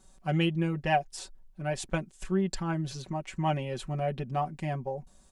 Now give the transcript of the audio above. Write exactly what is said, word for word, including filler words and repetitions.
I made no debts, and I spent three times as much money as when I did not gamble.